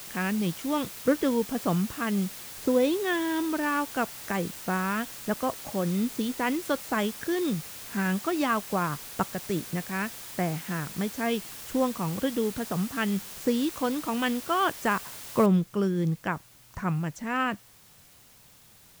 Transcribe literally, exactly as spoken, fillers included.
การในช่วงฤดูผสมพันธุ์สวยงามราวกับไก่ฟ้าแล้วก็ขนสีสันสดใสขึ้นหางก็ยาวกว่าปกตินะคะแต่หากไม่ใช่ช่วงของฤดูผสมพันธุ์สีขนของมันก็จะกลมกลืนกับธรรมชาติ